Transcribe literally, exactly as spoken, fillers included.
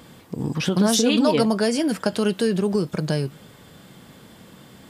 что-то У нас среднее. Же много магазинов, которые то и другое продают.